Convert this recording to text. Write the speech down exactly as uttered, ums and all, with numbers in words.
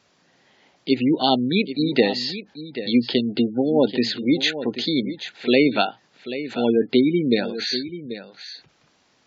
If you are meat-eaters, you can devour this rich protein flavor for your daily meals.